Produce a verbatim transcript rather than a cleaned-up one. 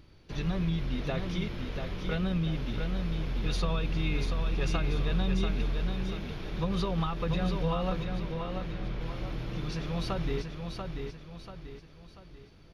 De Namibe, daqui, daqui para Namibe. Pessoal aí que quer saber onde é Namibe, vamos ao mapa de Angola, de Angola, que vocês vão saber, vocês vão saber, vocês vão saber, vocês vão saber.